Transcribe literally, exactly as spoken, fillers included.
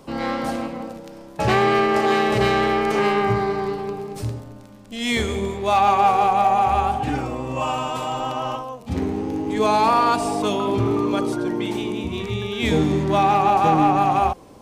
You are, you are, you are so much to me. You are.